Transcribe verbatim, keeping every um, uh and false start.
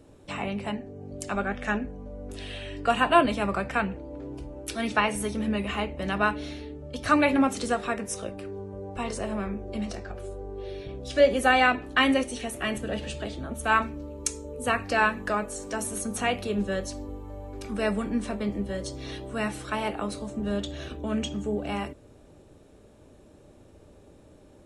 teilen können. Aber Gott kann. Gott hat noch nicht, aber Gott kann. Und ich weiß, dass ich im Himmel geheilt bin, aber ich komme gleich nochmal zu dieser Frage zurück. Behalte es einfach mal im Hinterkopf. Ich will Jesaja einundsechzig, Vers eins mit euch besprechen. Und zwar sagt da Gott, dass es eine Zeit geben wird, wo er Wunden verbinden wird, wo er Freiheit ausrufen wird und wo er